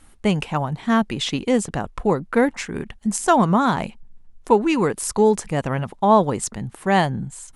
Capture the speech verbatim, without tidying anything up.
Think how unhappy she is about poor Gertrude, and so am I, for we were at school together and have always been friends.